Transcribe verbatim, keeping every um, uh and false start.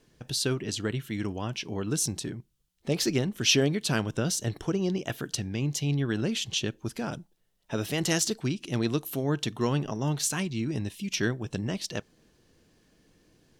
episode is ready for you to watch or listen to. Thanks again for sharing your time with us and putting in the effort to maintain your relationship with God. Have a fantastic week, and we look forward to growing alongside you in the future with the next episode.